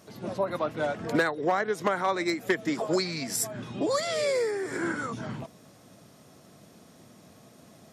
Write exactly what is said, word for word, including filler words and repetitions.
We'll talk about that. Now, why does my Holley eight fifty wheeze? Whee!